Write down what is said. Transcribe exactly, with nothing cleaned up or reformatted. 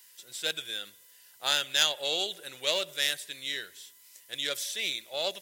and said to them, I am now old and well advanced in years, and you have seen all the